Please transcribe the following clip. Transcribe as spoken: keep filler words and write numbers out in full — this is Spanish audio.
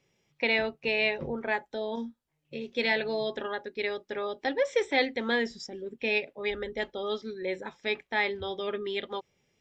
Creo que un rato eh, quiere algo, otro rato quiere otro. Tal vez sí sea el tema de su salud, que obviamente a todos les afecta el no dormir, no.